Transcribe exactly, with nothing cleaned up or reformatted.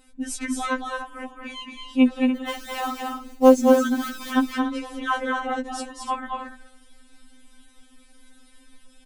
Mister was